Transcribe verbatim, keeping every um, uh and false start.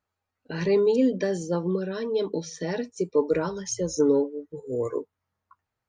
Гримільда з завмиранням у серці побралася знову вгору.